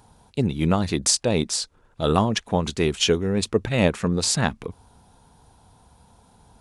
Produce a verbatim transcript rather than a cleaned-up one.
In the United States, a large quantity of sugar is prepared from the sap of